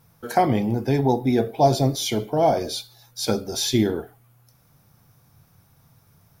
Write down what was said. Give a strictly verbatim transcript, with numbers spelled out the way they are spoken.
"Coming, they will be a pleasant surprise," said the seer.